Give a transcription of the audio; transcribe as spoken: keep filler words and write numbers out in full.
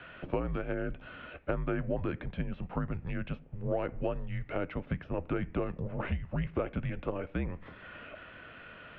phones ahead, and they want their continuous improvement, and you just write one new patch or fix an update, don't re refactor the entire thing.